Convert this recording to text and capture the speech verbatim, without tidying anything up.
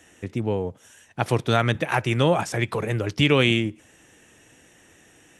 El tipo afortunadamente atinó a salir corriendo al tiro y